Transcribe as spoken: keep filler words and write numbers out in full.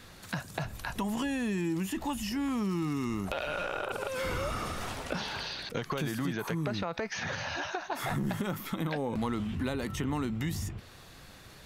En vrai, mais c'est quoi ce jeu? euh, Quoi, les loups ils attaquent pas sur Apex? Moi le, là actuellement le bus